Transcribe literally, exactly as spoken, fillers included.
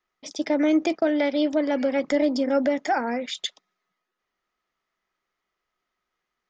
Drasticamente con l'arrivo al laboratorio di Robert Hirsch.